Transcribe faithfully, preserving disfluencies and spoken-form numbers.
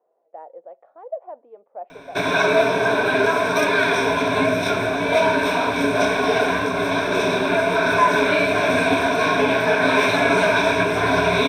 that is I kind of have the impression that